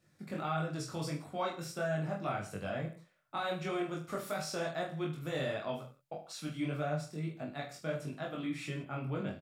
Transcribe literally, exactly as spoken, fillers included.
The Cook Island is causing quite the stir in headlines today. I am joined with Professor Edward Veer of Oxford University, an expert in evolution and women.